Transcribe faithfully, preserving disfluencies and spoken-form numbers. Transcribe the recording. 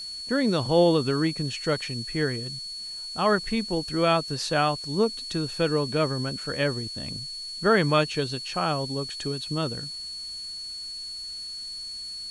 During the whole of the Reconstruction period, our people throughout the South looked to the federal government for everything, very much as a child looks to its mother.